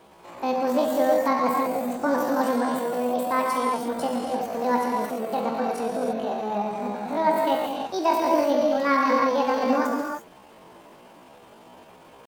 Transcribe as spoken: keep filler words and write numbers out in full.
poziciju, tako da sam ponosno možemo istaći da smo četvrti opskrbljivač i distributer na području Republike Hrvatske i da smo bili, ponavljam, jedan od